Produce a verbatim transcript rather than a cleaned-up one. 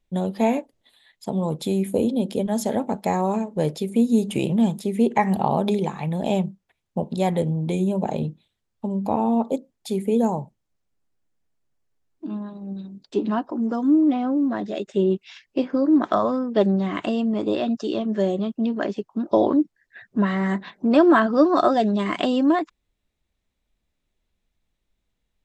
nơi khác, xong rồi chi phí này kia nó sẽ rất là cao á, về chi phí di chuyển nè, chi phí ăn ở đi lại nữa em. Một gia đình đi như vậy không có ít chi phí đâu. Ừm, chị nói cũng đúng, nếu mà vậy thì cái hướng mà ở gần nhà em này để anh chị em về như, như vậy thì cũng ổn. Mà nếu mà hướng ở gần nhà em á